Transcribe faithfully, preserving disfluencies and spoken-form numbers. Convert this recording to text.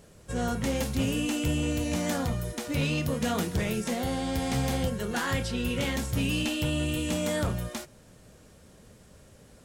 The big deal, people going crazy, the lie, cheat and steal.